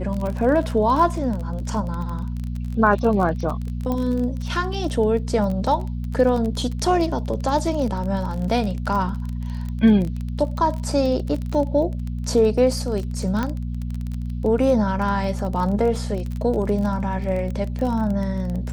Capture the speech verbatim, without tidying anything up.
이런 걸 별로 좋아하지는 않잖아. 맞아, 맞아. 그런 향이 좋을지언정 그런 뒤처리가 또 짜증이 나면 안 되니까 음. 똑같이 이쁘고 즐길 수 있지만 우리나라에서 만들 수 있고 우리나라를 대표하는